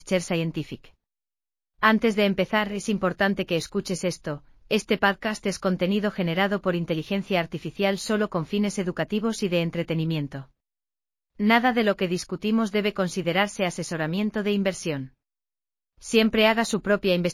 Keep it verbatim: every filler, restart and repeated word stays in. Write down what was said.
Nature Scientific. Antes de empezar, es importante que escuches esto. Este podcast es contenido generado por inteligencia artificial solo con fines educativos y de entretenimiento. Nada de lo que discutimos debe considerarse asesoramiento de inversión. Siempre haga su propia investigación.